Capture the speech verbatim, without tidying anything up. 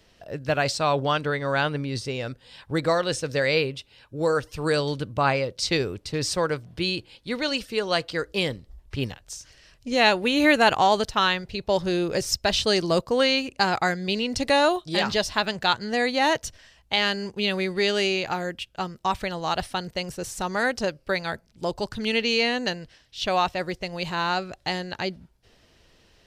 that I saw wandering around the museum, regardless of their age, were thrilled by it too. To sort of be, you really feel like you're in Peanuts. Yeah, we hear that all the time. People who, especially locally, uh, are meaning to go yeah. and just haven't gotten there yet. And, you know, we really are um, offering a lot of fun things this summer to bring our local community in and show off everything we have. And I